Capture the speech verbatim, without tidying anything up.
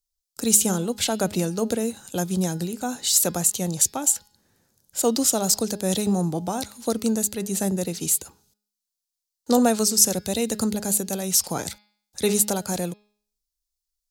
Cristian Lupșa, Gabriel Dobre, Lavinia Glica și Sebastian Ispas s-au dus să-l asculte pe Raymond Bobar vorbind despre design de revistă. Nu-l mai văzuseră pe Ray de când plecase de la Esquire, revistă la care lucra.